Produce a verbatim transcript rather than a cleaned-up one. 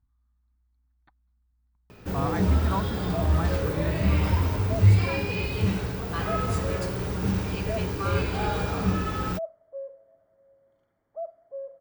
Uh, I think it also might have